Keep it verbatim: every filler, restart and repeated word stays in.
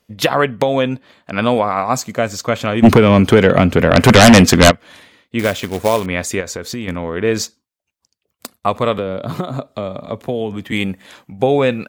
Jared Bowen. And I know I'll ask you guys this question. I'll even put it on Twitter, on Twitter, on Twitter and Instagram. You guys should go follow me at C S F C. You know where it is. I'll put out a, a, a poll between Bowen